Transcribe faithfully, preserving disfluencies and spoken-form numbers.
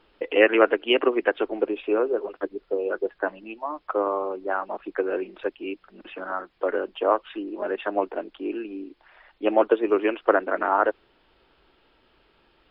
He arribat aquí, he aprofitat la competició i he aconseguit fer aquesta mínima que ja m'ha ficat a dins l'equip nacional per als Jocs i me deixa molt tranquil i hi ha moltes il·lusions per entrenar ara.